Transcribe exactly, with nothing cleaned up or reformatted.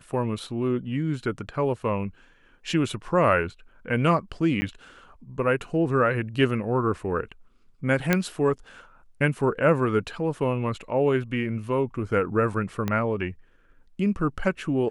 form of salute used at the telephone. She was surprised, and not pleased, but I told her I had given order for it, and that henceforth and forever the telephone must always be invoked with that reverent formality. In perpetual